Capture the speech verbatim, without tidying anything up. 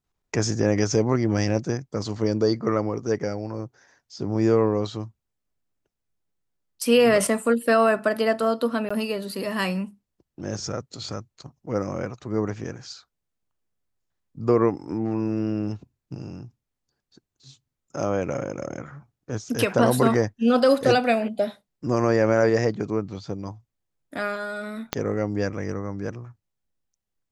Que así tiene que ser porque imagínate, está sufriendo ahí con la muerte de cada uno. Eso es muy doloroso. Sí, debe Va- ser full feo ver partir a todos tus amigos y que tú sigas ahí. Exacto, exacto. Bueno, a ver, ¿tú qué prefieres? Dor- mm, mm, a ver, a ver, a ver. Es, ¿Qué esta no pasó? porque... ¿No te gustó eh, la pregunta? no, no, ya me la habías hecho tú, entonces no. Ah, Quiero cambiarla, quiero cambiarla.